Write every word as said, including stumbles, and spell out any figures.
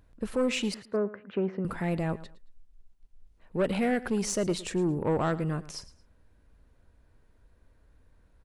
Before she spoke, Jason cried out, "What Heracles said is true, O Argonauts.